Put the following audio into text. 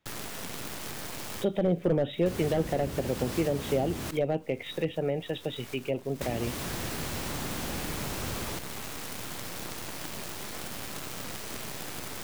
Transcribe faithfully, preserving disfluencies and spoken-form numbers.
Tota la informació tindrà el caràcter de confidencial, llevat que expressament s'especifiqui el contrari.